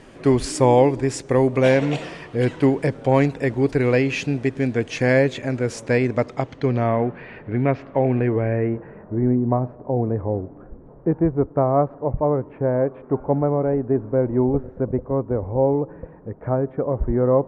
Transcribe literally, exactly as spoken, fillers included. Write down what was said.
To solve this problem, uh, to appoint a good relation between the church and the state, but up to now we must only wait, we must only hope. It is the task of our church to commemorate these values because the whole culture of Europe